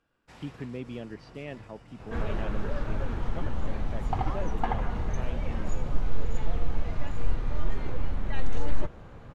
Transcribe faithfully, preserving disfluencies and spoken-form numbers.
he could maybe understand how people might not understand where he's coming from. In fact, he says, you know, trying to